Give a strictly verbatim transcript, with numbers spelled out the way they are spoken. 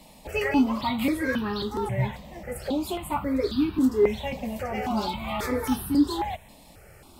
By visiting Wellington Zoo, it's also something that you can do from home. And it's as simple